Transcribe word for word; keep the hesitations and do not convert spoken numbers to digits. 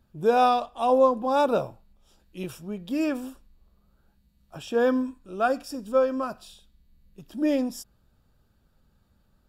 They are our brother. If we give, Hashem likes it very much. It means